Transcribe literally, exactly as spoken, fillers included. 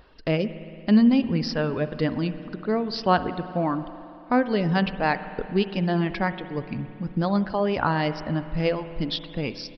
Eh? And innately so, evidently, for the girl was slightly deformed, hardly a hunchback, but weak and unattractive looking, with melancholy eyes and a pale, pinched face.